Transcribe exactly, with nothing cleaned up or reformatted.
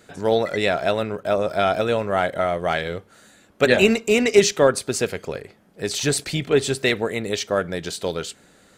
Roland, yeah, Ellen, uh, Elyon uh, Ryu. But yeah. in, in Ishgard specifically, it's just people, it's just they were in Ishgard and they just stole their...